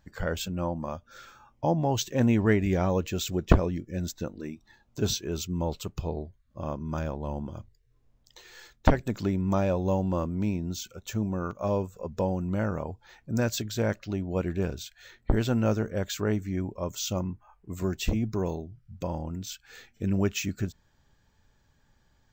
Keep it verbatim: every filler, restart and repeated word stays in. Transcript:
carcinoma, almost any radiologist would tell you instantly this is multiple uh, myeloma. Technically, myeloma means a tumor of a bone marrow, and that's exactly what it is. Here's another X-ray view of some vertebral bones in which you could